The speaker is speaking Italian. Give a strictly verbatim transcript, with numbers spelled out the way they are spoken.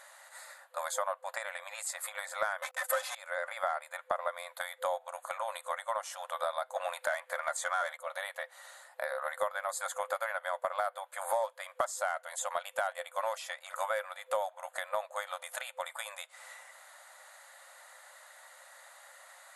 dove sono al potere le milizie filo-islamiche Fajr, rivali del Parlamento di Tobruk, l'unico riconosciuto dalla comunità internazionale. Ricorderete, eh, lo ricordo ai nostri ascoltatori, ne abbiamo parlato più volte in passato, insomma l'Italia riconosce il governo di Tobruk e non quello di Tripoli, quindi